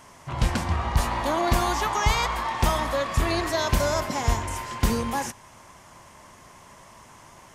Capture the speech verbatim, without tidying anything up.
Don't lose your grip on the dreams of the past. You must